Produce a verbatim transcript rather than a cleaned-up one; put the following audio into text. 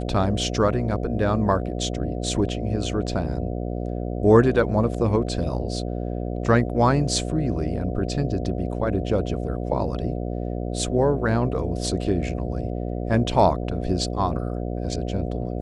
time strutting up and down Market Street, switching his rattan, boarded at one of the hotels, drank wines freely and pretended to be quite a judge of their quality, swore round oaths occasionally, and talked of his honor as a gentleman.